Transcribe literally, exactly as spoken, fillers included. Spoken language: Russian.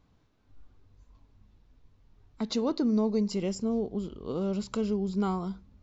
а чего ты много интересного расскажи узнала